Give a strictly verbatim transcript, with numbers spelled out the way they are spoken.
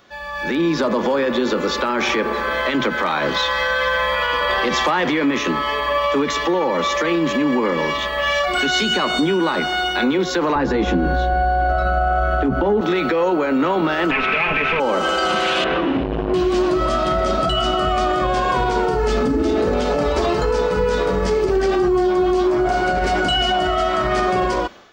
These are the voyages of the starship Enterprise. Its five-year mission, to explore strange new worlds, to seek out new life and new civilizations, to boldly go where no man has gone before.